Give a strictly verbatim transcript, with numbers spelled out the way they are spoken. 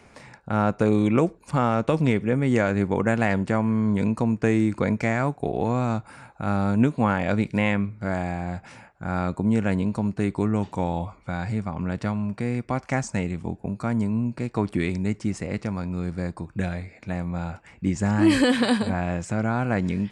À, từ lúc uh, tốt nghiệp đến bây giờ thì Vũ đã làm trong những công ty quảng cáo của uh, nước ngoài ở Việt Nam và uh, cũng như là những công ty của local, và hy vọng là trong cái podcast này thì Vũ cũng có những cái câu chuyện để chia sẻ cho mọi người về cuộc đời làm uh, design và sau đó là những